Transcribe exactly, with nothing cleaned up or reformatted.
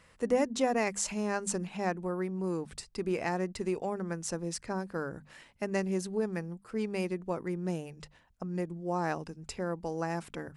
The dead Jedak's hands and head were removed to be added to the ornaments of his conqueror, and then his women cremated what remained, amid wild and terrible laughter.